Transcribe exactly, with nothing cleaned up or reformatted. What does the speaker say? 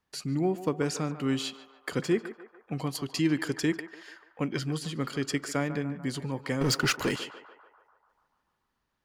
nur verbessern durch Kritik und konstruktive Kritik. Und es muss nicht immer Kritik sein, denn wir suchen auch gerne das Gespräch.